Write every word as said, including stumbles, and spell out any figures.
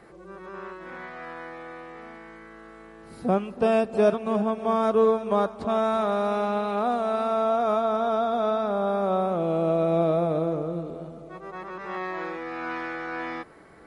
संत चरण हमारो माथा